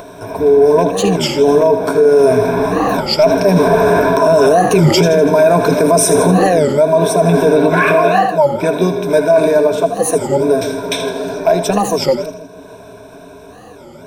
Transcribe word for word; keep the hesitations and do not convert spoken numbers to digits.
cu un loc cinci și un loc șapte, la timp ce mai erau câteva secunde, mi-am adus aminte de Dumitru Olănescu, am pierdut medalia la șapte secunde. Aici n-a fost